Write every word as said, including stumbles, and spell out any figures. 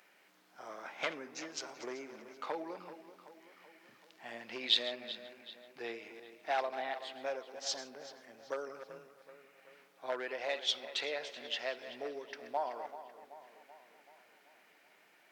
uh, hemorrhages, I believe, in the colon. And he's in the Alamance Medical Center in Burlington. Already had some tests and is having more tomorrow.